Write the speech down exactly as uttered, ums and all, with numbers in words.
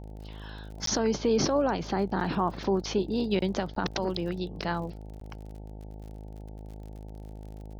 瑞士蘇黎世大學附設醫院就發佈了研究